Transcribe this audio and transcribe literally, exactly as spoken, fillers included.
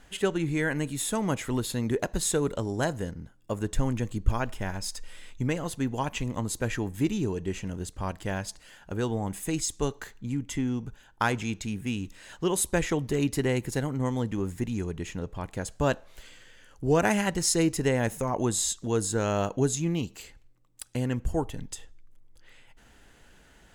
H W here, and thank you so much for listening to episode eleven of the Tone Junkie podcast. You may also be watching on the special video edition of this podcast, available on Facebook, YouTube, I G T V. A little special day today because I don't normally do a video edition of the podcast, but what I had to say today I thought was was uh, was unique and important.